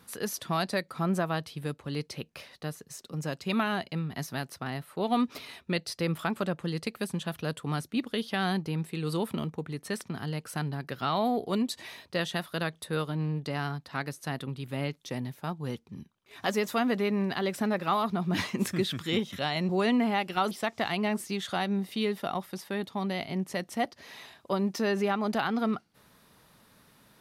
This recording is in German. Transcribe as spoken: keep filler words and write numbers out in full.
Was ist heute konservative Politik? Das ist unser Thema im S W R zwei Forum mit dem Frankfurter Politikwissenschaftler Thomas Biebricher, dem Philosophen und Publizisten Alexander Grau und der Chefredakteurin der Tageszeitung Die Welt, Jennifer Wilton. Also jetzt wollen wir den Alexander Grau auch noch mal ins Gespräch reinholen. Herr Grau, ich sagte eingangs, Sie schreiben viel für, auch fürs Feuilleton der N Z Z und äh, Sie haben unter anderem